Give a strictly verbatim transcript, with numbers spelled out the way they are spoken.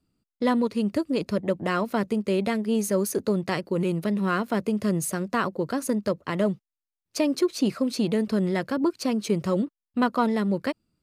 là một hình thức nghệ thuật độc đáo và tinh tế đang ghi dấu sự tồn tại của nền văn hóa và tinh thần sáng tạo của các dân tộc Á Đông. Tranh trúc chỉ không chỉ đơn thuần là các bức tranh truyền thống, mà còn là một cách